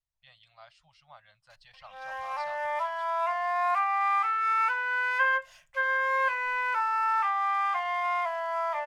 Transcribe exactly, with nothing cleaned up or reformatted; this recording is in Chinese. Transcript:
便迎来数十万人在街上叫他下台的要求。